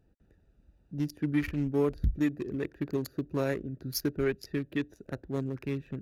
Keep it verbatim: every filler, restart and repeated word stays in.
Distribution board split the electrical supply into separate circuits at one location.